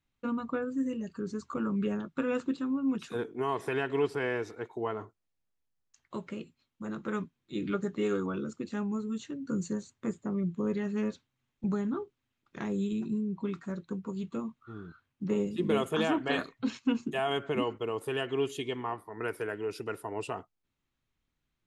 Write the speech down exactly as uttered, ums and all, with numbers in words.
No me acuerdo si Celia Cruz es colombiana, pero la escuchamos mucho. Eh, no, Celia Cruz es, es cubana. Ok, bueno, pero y lo que te digo, igual la escuchamos mucho, entonces pues también podría ser bueno ahí inculcarte un poquito Mm. de, Sí, pero de Celia, ves, azúcar. ya ves, pero, pero Celia Cruz sí que es más, hombre, Celia Cruz es súper famosa.